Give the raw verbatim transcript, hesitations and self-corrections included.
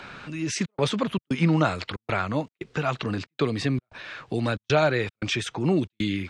si trova soprattutto in un altro brano, che peraltro nel titolo mi sembra omaggiare Francesco Nuti,